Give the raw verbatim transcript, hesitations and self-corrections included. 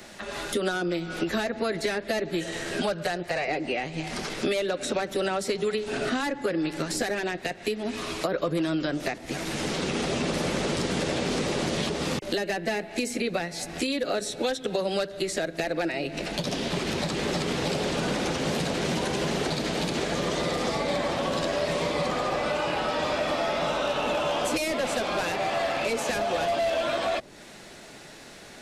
चुनाव में घर पर जाकर भी मतदान कराया गया है। मैं लोकसभा चुनाव से जुड़ी हर कर्मी को सराहना करती हूं और अभिनंदन करती हूं। लगातार तीसरी बार स्थिर और स्पष्ट बहुमत की सरकार बनाई है। छह दशक बाद ऐसा हुआ।